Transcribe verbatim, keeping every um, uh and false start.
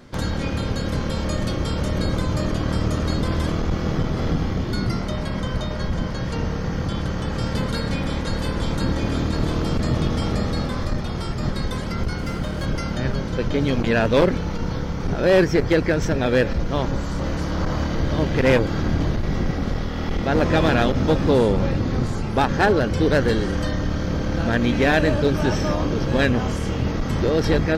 Pequeño mirador, a ver si aquí alcanzan a ver. No, no creo. Va la cámara un poco baja a la altura del manillar, entonces pues bueno, yo si alcanzo